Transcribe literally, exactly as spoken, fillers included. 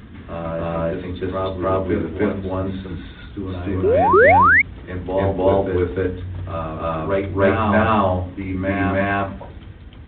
Uh, I think this is probably the fifth one since Stu and I have been involved with it. Uh, right, right now, the map